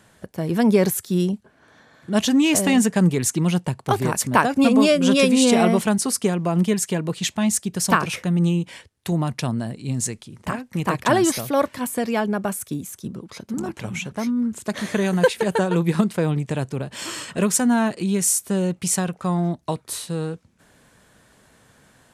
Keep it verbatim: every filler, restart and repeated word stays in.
tej węgierski. Znaczy nie jest to język angielski, może tak powiedzmy. O tak, tak. No nie, bo nie, rzeczywiście nie, nie. albo francuski, albo angielski, albo hiszpański to są tak. troszkę mniej tłumaczone języki. Tak, tak, nie tak, tak ale już Florka serial na baskijski był przetłumaczony. No proszę, tam w takich rejonach świata lubią twoją literaturę. Roxana jest pisarką od